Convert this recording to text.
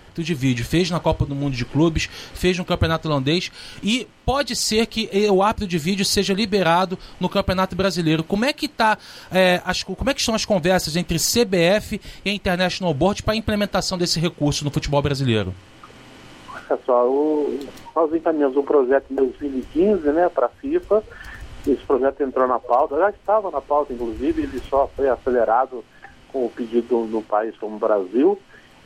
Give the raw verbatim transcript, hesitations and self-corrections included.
de vídeo, fez na Copa do Mundo de Clubes, fez no Campeonato Holandês e pode ser que o árbitro de vídeo seja liberado no Campeonato Brasileiro. Como é que tá, é, as, como é que estão as conversas entre C B F e a International Board para a implementação desse recurso no futebol brasileiro? Olha só, o, nós encaminhamos um projeto em dois mil e quinze, né, para a FIFA. Esse projeto entrou na pauta, já estava na pauta, inclusive, ele só foi acelerado com o pedido no país como o Brasil.